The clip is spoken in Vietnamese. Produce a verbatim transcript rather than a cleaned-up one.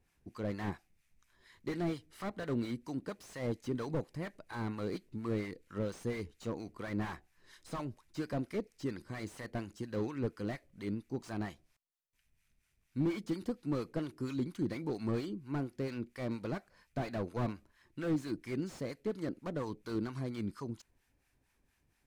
Ukraine. Đến nay, Pháp đã đồng ý cung cấp xe chiến đấu bọc thép A M X mười R C cho Ukraine, song chưa cam kết triển khai xe tăng chiến đấu Leclerc đến quốc gia này. Mỹ chính thức mở căn cứ lính thủy đánh bộ mới mang tên Camp Black tại đảo Guam, nơi dự kiến sẽ tiếp nhận bắt đầu từ năm hai nghìn không trăm